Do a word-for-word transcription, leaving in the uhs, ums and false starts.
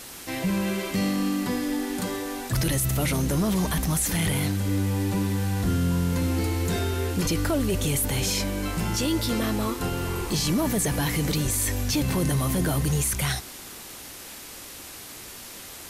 które stworzą domową atmosferę. Gdziekolwiek jesteś. Dzięki, mamo. Zimowe zapachy Breeze. Ciepło domowego ogniska.